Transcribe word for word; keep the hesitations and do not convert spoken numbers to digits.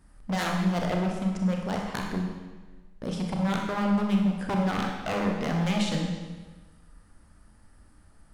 Now he had everything to make life happy, but he could not go on living he could not. Oh, damnation!